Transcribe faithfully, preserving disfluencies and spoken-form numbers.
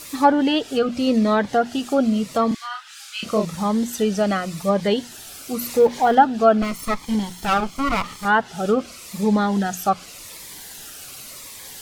हरूले एउटी नर्तकीको नितम्ब घुमेको भ्रम सृजना गर्दै उसको अलग गर्न सकिने टाउको र हातहरू घुमाउन सक्